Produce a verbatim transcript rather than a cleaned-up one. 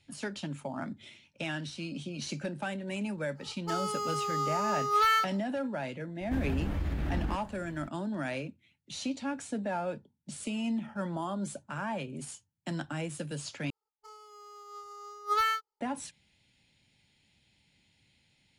searching for him, and she he she couldn't find him anywhere, but she knows it was her dad. Another writer, Mary, an author in her own right, she talks about seeing her mom's eyes in the eyes of a stranger. That's